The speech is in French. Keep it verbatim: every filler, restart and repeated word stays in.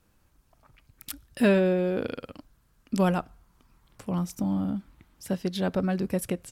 Euh, voilà. Pour l'instant, euh, ça fait déjà pas mal de casquettes.